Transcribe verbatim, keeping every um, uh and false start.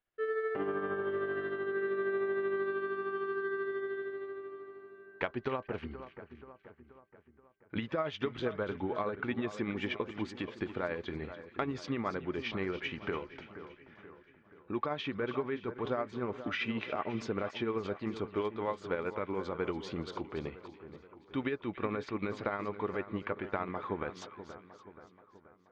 Kapitola první. Lítáš dobře, Bergu, ale klidně si můžeš odpustit ty frajeřiny. Ani s nima nebudeš nejlepší pilot. Lukáši Bergovi to pořád znělo v uších a on se mračil, zatímco pilotoval své letadlo za vedoucím skupiny. Tu větu pronesl dnes ráno korvetní kapitán Machovec.